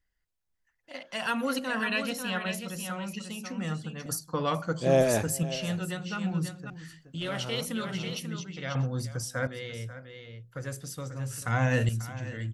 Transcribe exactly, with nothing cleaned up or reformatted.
É, é, a música, na verdade, assim, é uma expressão de sentimento, né? Você coloca aquilo que você está É. sentindo dentro da música. E eu acho que esse é o meu objetivo de criar música, sabe? É fazer as pessoas dançarem, se divertirem.